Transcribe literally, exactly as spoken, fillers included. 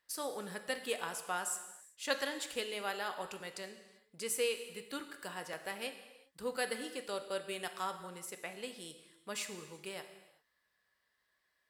سو انہتر کے آس پاس شطرنج کھیلنے والا آٹومیٹن جسے دی ترک کہا جاتا ہے دھوکہ دہی کے طور پر بے نقاب ہونے سے پہلے ہی مشہور ہو گیا۔